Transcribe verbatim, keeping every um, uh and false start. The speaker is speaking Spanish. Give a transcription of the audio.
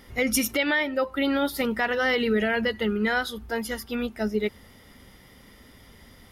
El sistema endocrino se encarga de liberar determinadas sustancias químicas directamente.